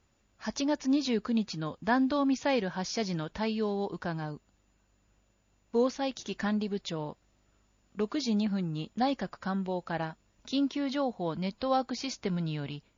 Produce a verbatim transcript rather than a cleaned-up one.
はちがつにじゅうくにちの弾道ミサイル発射時の対応を伺う。防災危機管理部長。ろくじにふんに内閣官房から緊急情報ネットワークシステムにより